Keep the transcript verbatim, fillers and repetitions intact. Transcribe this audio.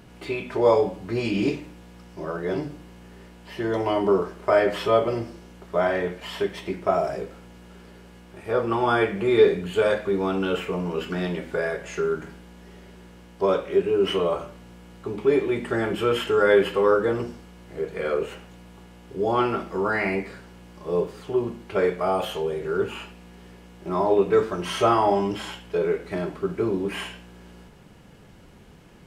T twelve B, Oregon, serial number five seven five six five. I have no idea exactly when this one was manufactured, but it is a completely transistorized organ. It has one rank of flute type oscillators and all the different sounds that it can produce.